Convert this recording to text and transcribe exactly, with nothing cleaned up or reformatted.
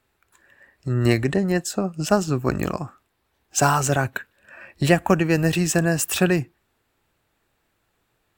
Někde něco zazvonilo. Zázrak, jako dvě neřízené střely.